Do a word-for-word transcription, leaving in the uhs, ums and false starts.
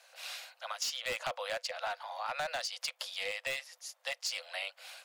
那么饲类较无遐食力吼，啊，咱若是即期诶咧咧种呢，